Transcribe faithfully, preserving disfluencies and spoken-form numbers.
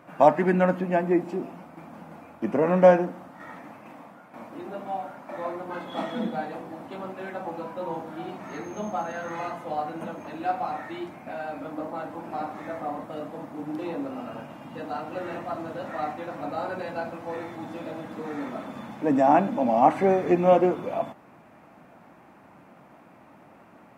Party പിന്തുണച്ചു, ഞാൻ ജയിച്ചു. ഇത്രയാണ് ഉണ്ടായത്. മുഖ്യമന്ത്രിയുടെ മുഖത്ത് നോക്കി എന്തും പറയാനുള്ള സ്വാതന്ത്ര്യം എല്ലാ പാർട്ടി മെമ്പർമാർക്കും പാർട്ടിയുടെ പ്രവർത്തകർക്കും ഉണ്ട് എന്നുള്ളതാണ്. പക്ഷെ താങ്കൾ ഇന്നലെ പറഞ്ഞത് പാർട്ടിയുടെ പ്രധാന നേതാക്കൾ പോലും പൂച്ചയിലങ്ങിട്ടു എന്നുള്ളതാണ്. അല്ല, ഞാൻ മാഷ് ഇന്ന് അത്